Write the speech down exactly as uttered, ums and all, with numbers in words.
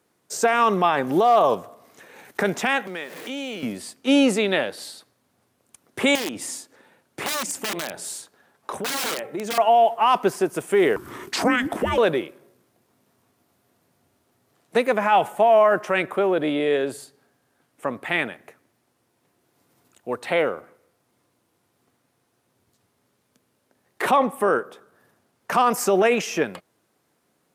sound mind, love, contentment, ease, easiness, peace, peacefulness, quiet. These are all opposites of fear. Tranquility. Think of how far tranquility is from panic or terror. Comfort, consolation,